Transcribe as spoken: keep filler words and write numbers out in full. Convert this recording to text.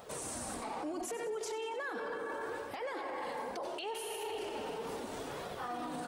मुझसे पूछ रही है ना, है ना? तो इफ